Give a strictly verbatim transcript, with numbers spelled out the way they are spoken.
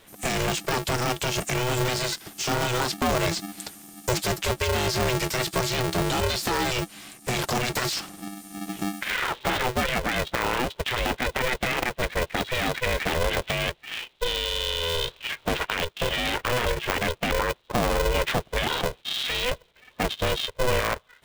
en los platos rotos sufrimos veces somos más pobres. ¿Usted qué opina de ese veintitrés por ciento? ¿Dónde está el, el coletazo? Bueno, bueno, pues estaba escuchando la plata de la tierra, pues el café hace desarrollo y pues hay que analizar el tema con mucho cuidado. Sí, esto es una